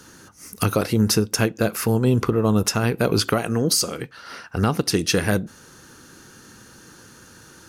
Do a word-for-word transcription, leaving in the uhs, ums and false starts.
I got him to tape that for me and put it on a tape. That was great. And also, another teacher had